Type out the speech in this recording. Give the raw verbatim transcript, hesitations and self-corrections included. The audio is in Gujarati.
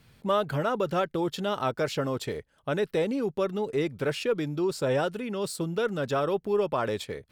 માં ઘણા બધા ટોચના આકર્ષણો છે અને તેની ઉપરનું એક દૃશ્યબિંદુ સહ્યાદ્રીનો સુંદર નજારો પૂરો પાડે છે.